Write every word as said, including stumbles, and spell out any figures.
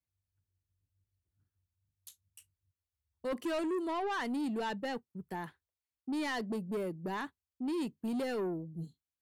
Òkè Olúmọ wà ní ìlú Abẹ́òkúta ní agbègbè Ẹ̀gbá ní ìpínlẹ̀ Ògùn.